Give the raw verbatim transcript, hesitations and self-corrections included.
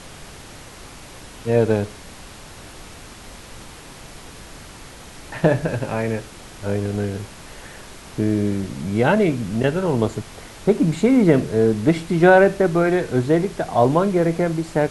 Evet, evet. Aynen. Aynen öyle. Ee, yani neden olmasın? Peki bir şey diyeceğim. Ee, dış ticarette böyle özellikle alman gereken bir ser